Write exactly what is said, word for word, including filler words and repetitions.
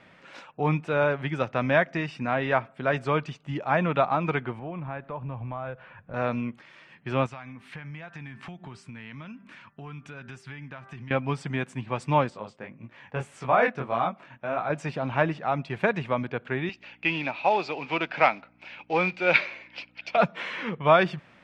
Und äh, wie gesagt, da merkte ich, naja, vielleicht sollte ich die ein oder andere Gewohnheit doch nochmal, ähm, wie soll man sagen, vermehrt in den Fokus nehmen. Und äh, deswegen dachte ich mir, musste mir jetzt nicht was Neues ausdenken. Das Zweite war, äh, als ich an Heiligabend hier fertig war mit der Predigt, ging ich nach Hause und wurde krank. Und äh, dann war ich